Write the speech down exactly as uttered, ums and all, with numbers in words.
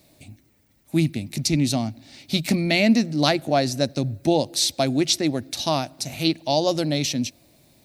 Weeping, continues on. He commanded likewise that the books by which they were taught to hate all other nations